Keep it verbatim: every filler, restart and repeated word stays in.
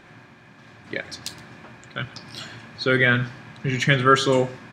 yet. Okay. So again, here's your transversal